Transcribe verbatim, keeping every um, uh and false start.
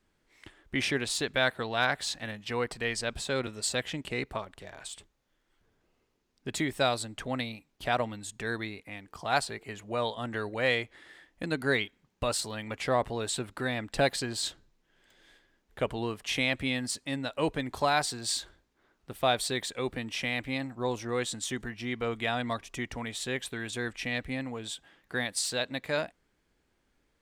Be sure to sit back, relax, and enjoy today's episode of the Section K Podcast. The two thousand twenty Cattlemen's Derby and Classic is well underway in the great, bustling metropolis of Graham, Texas. A couple of champions in the open classes. The five six Open champion, Rolls-Royce and Super G Bo Gallion, marked to two twenty-six. The reserve champion was Grant Setnica.